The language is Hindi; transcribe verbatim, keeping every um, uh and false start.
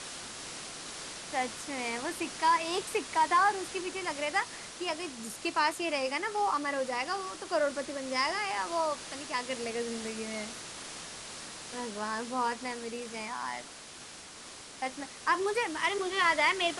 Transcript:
सच में वो सिक्का, एक सिक्का था और उसके पीछे लग रहा था कि अगर जिसके पास ये रहेगा ना वो अमर हो जाएगा, वो तो करोड़पति बन जाएगा, या वो पता नहीं क्या कर लेगा जिंदगी में। भगवान, बहुत मेमोरीज हैं यार सच में। अब मुझे, अरे मुझे याद आया मेरे